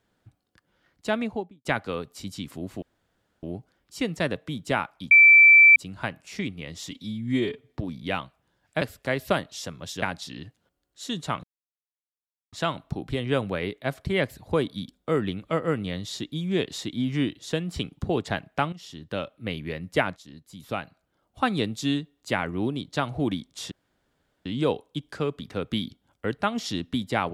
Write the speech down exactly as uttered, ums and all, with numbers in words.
加密货币价格起起伏伏，现在的币价已经和去年十一月不一样。F 该算什么是价值？市场上普遍认为 F T X 会以二零二二年十一月十一日申请破产当时的美元价值计算。换言之，假如你账户里持有一颗比特币，而当时币价